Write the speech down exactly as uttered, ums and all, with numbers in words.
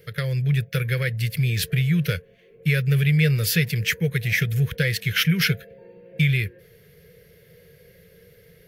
пока он будет торговать детьми из приюта и одновременно с этим чпокать еще двух тайских шлюшек, или...